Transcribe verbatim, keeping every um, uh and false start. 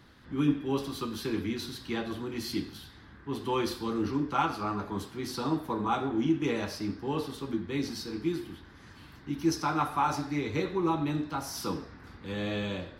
e o Imposto sobre Serviços, que é dos municípios. Os dois foram juntados lá na Constituição, formaram o I B S, Imposto sobre Bens e Serviços, e que está na fase de regulamentação. É,